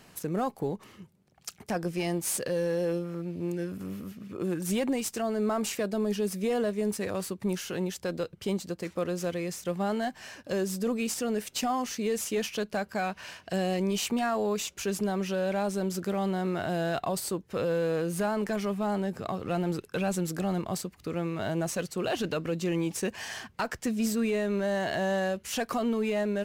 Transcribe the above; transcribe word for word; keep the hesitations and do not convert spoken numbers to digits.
w tym roku. Tak więc yy, z jednej strony mam świadomość, że jest wiele więcej osób niż, niż te do, pięć do tej pory zarejestrowane. Yy, z drugiej strony wciąż jest jeszcze taka yy, nieśmiałość. Przyznam, że razem z gronem yy, osób yy, zaangażowanych, o, razem, razem z gronem osób, którym na sercu leży dobro dzielnicy, aktywizujemy, yy, przekonujemy,